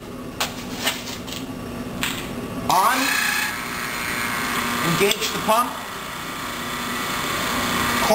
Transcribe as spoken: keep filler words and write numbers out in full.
On. Engage the pump.